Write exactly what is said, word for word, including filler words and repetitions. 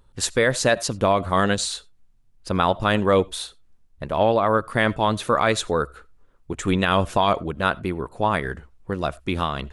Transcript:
spare sets of dog harness, some alpine ropes, and all our crampons for ice work, which we now thought would not be required, were left behind.